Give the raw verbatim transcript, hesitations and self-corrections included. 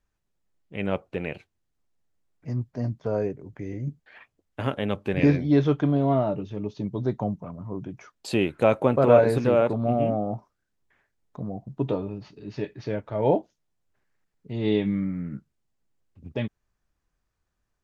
en obtener. En, en traer, ok. Ajá, en ¿Y, es- obtener. y eso qué me van a dar? O sea, los tiempos de compra, mejor dicho. Sí, cada cuánto Para va- eso le va a decir dar. Ujú. como, como, puta, se, se acabó. em,